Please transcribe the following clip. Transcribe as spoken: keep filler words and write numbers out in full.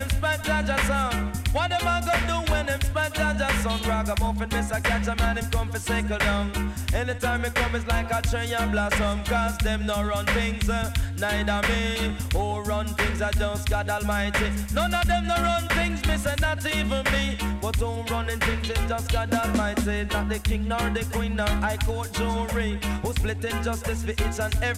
Spot Jaja sound. What am I gonna do when them spot Jaja sound? Ragamuffin miss a catch a man, him come for cycle down. Anytime he come, it's like a cherry and blossom. Cause them no run things, uh, neither me. Who run things, I just God Almighty. None of them no run things, me say not even me. But who running things, it's just God Almighty. Not the king nor the queen nor high court jury. Who splitting justice for each and every